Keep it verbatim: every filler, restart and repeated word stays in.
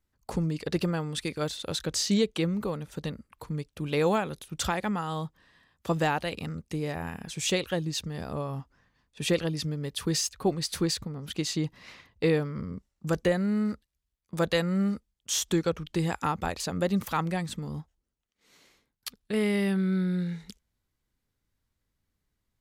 komik, og det kan man måske godt, også godt sige er gennemgående for den komik, du laver, eller du trækker meget fra hverdagen. Det er socialrealisme og socialrealisme med twist, komisk twist, kunne man måske sige. Øhm, hvordan, hvordan stykker du det her arbejde sammen? Hvad er din fremgangsmåde? Øhm